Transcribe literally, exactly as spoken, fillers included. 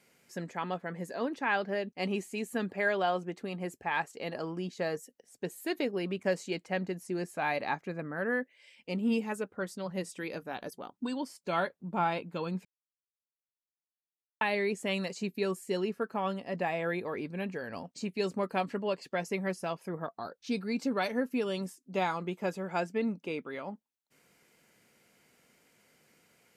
some trauma from his own childhood, and he sees some parallels between his past and Alicia's, specifically because she attempted suicide after the murder, and he has a personal history of that as well. We will start by going through diary, saying that she feels silly for calling it a diary or even a journal. She feels more comfortable expressing herself through her art. She agreed to write her feelings down because her husband, Gabriel,